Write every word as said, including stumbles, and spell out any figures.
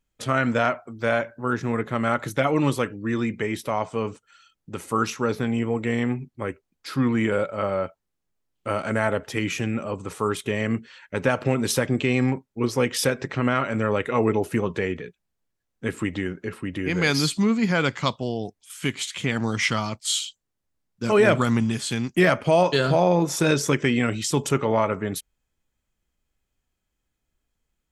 time that that version would have come out, because that one was like really based off of the first Resident Evil game, like truly a, a, a an adaptation of the first game. At that point, the second game was like set to come out, and they're like, "Oh, it'll feel dated if we do if we do." Hey, this. Man, this movie had a couple fixed camera shots that oh, yeah. were reminiscent. Yeah, Paul. Yeah. Paul says like that. You know, he still took a lot of ins.